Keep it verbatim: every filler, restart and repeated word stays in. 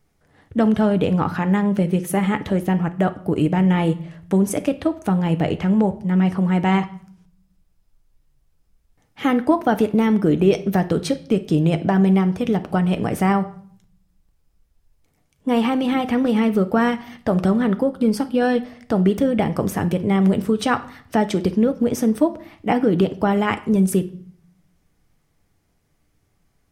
đồng thời để ngỏ khả năng về việc gia hạn thời gian hoạt động của ủy ban này vốn sẽ kết thúc vào ngày bảy tháng một năm hai không hai ba. Hàn Quốc và Việt Nam gửi điện và tổ chức tiệc kỷ niệm ba mươi năm thiết lập quan hệ ngoại giao. Ngày hai mươi hai tháng mười hai vừa qua, Tổng thống Hàn Quốc Yoon Suk Yeol, Tổng bí thư Đảng Cộng sản Việt Nam Nguyễn Phú Trọng và Chủ tịch nước Nguyễn Xuân Phúc đã gửi điện qua lại nhân dịp